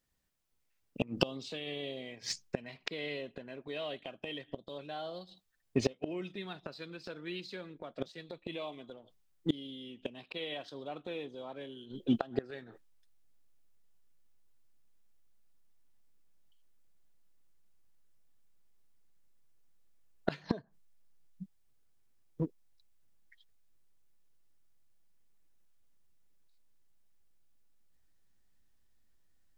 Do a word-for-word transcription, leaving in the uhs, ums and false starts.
Entonces, tenés que tener cuidado, hay carteles por todos lados. Dice, última estación de servicio en cuatrocientos kilómetros. Y tenés que asegurarte de llevar el, el tanque lleno.